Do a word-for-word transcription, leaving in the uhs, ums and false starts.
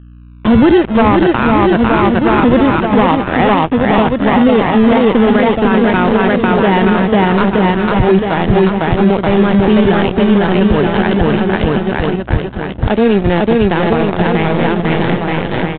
I wouldn't rob, rob, rob, rob, I wouldn't rob, rob, rob, I mean, I left them already talking about them, them, them, boyfriend, boyfriend, and what they might be like, be like a boyfriend, boyfriend, boyfriend. I don't even know, I don't even know what I'm saying.